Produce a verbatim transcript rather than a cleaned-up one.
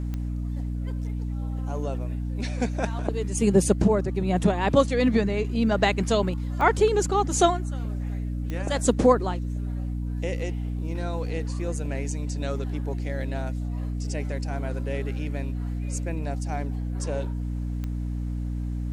I love them. Also good to see the support they're giving you on Twitter. I posted your interview and they emailed back and told me, our team is called the so-and-so. Yeah. What's that support like? It, it, you know, it feels amazing to know that people care enough to take their time out of the day to even spend enough time to